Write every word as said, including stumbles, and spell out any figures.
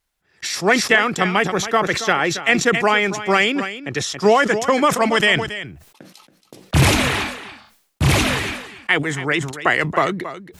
Shrink down to microscopic size, enter Brian's brain, and destroy the tumor from within. I was raped by a bug.